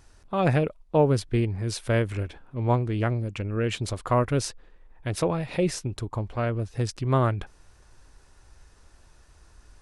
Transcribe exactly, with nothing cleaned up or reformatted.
I had always been his favorite among the younger generations of Carters, and so I hastened to comply with his demand.